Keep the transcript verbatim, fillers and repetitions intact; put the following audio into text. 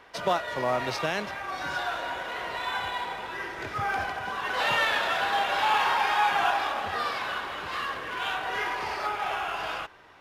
Spiteful, I understand.